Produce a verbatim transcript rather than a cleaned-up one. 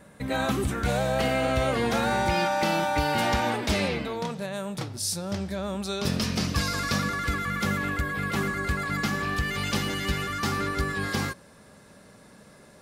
Comes to run, ain't going down till the sun comes up.